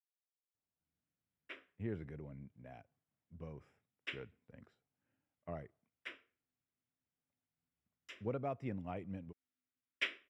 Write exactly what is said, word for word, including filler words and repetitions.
Here's a good one, Nat. Both. Good, thanks. All right. What about the Enlightenment?